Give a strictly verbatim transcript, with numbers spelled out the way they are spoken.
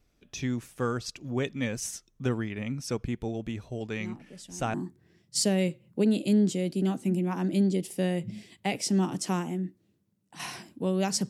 to first witness the reading. So people will be holding silence. So when you're injured, you're not thinking, right, I'm injured for X amount of time. Well, that's a